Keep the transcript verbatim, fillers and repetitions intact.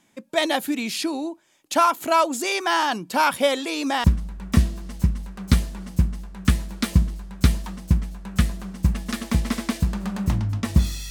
Ich bin für die Schuh. Tag, Frau Seemann. Tag, Herr Lehmann.